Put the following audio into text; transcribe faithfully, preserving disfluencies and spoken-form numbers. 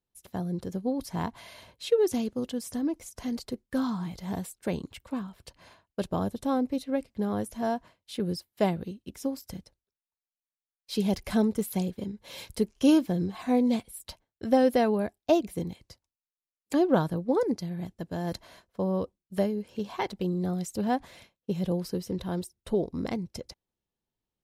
fell into the water, she was able to some extent to guide her strange craft, but by the time Peter recognized her, she was very exhausted. She had come to save him, to give him her nest, though there were eggs in it. I rather wonder at the bird, for though he had been nice to her, he had also sometimes tormented her.